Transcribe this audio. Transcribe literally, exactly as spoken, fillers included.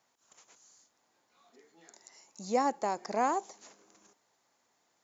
я так рад